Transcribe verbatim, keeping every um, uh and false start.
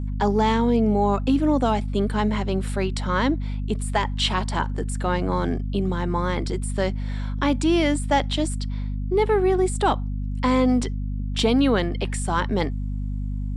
allowing more, even although I think I'm having free time, it's that chatter that's going on in my mind. It's the ideas that just never really stop, and genuine excitement.